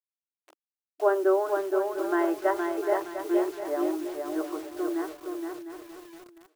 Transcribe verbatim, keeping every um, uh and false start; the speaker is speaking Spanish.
Cuando uno, cuando uno,